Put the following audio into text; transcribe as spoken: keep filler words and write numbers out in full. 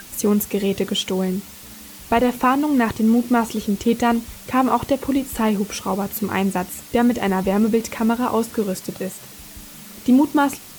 Aktionsgeräte gestohlen. Bei der Fahndung nach den mutmaßlichen Tätern kam auch der Polizeihubschrauber zum Einsatz, der mit einer Wärmebildkamera ausgerüstet ist. Die mutmaßlichen